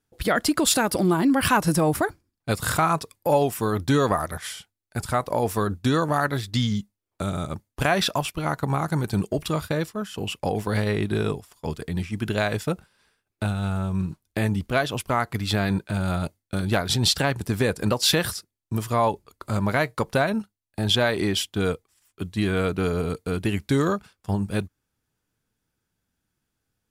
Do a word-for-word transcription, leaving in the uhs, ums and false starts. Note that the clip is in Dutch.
Je artikel staat online. Waar gaat het over? Het gaat over deurwaarders. Het gaat over deurwaarders die uh, prijsafspraken maken met hun opdrachtgevers. Zoals overheden of grote energiebedrijven. Um, en die prijsafspraken die zijn, uh, uh, ja, die zijn in strijd met de wet. En dat zegt mevrouw uh, Marijke Kaptein. En zij is de, de, de uh, directeur van het